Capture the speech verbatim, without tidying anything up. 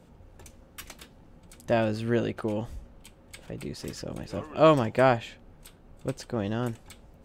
That was really cool, if I do say so myself. Oh my gosh. What's going on?